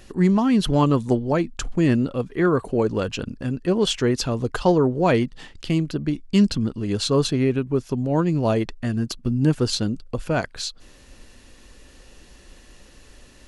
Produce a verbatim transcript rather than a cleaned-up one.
reminds one of the white twin of Iroquois legend and illustrates how the color white came to be intimately associated with the morning light and its beneficent effects.